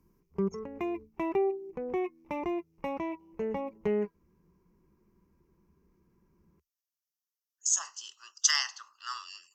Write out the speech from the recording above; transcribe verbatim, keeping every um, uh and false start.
Senti, certo, non,